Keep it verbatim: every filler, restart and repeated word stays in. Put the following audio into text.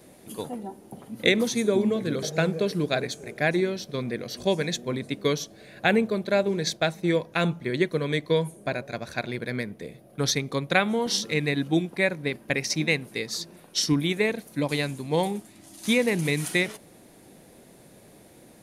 Hemos ido a uno de los tantos lugares precarios donde los jóvenes políticos han encontrado un espacio amplio y económico para trabajar libremente. Nos encontramos en el búnker de Presidentes. Su líder, Florian Dumont, tiene en mente